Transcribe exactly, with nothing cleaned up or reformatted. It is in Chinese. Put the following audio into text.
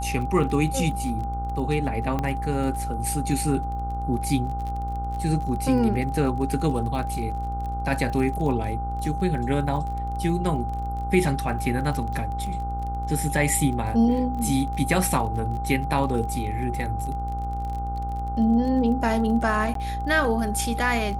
全部人都会聚集，都会来到那个城市，就是古今，就是古今里面这、嗯、这个文化节，大家都会过来，就会很热闹，就那种非常团结的那种感觉。这是在西马极、嗯、比较少能见到的节日，这样子。嗯，明白明白。那我很期待耶，